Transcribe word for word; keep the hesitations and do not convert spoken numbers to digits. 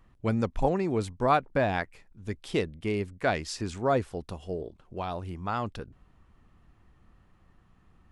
When the pony was brought back, the kid gave Geiss his rifle to hold while he mounted.